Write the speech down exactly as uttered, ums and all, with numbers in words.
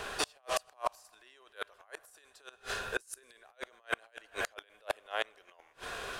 hat Papst Leo der dreizehnte es in den allgemeinen Heiligenkalender hineingenommen.